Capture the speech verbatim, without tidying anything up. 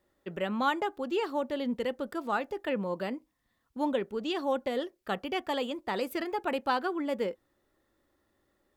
பிரம்மாண்ட புதிய ஹோட்டலின் திறப்புக்கு வாழ்த்துகள், மோகன். உங்கள் புதிய ஹோட்டல் கட்டிடக்கலையின் தலைசிறந்த படைப்பாக உள்ளது.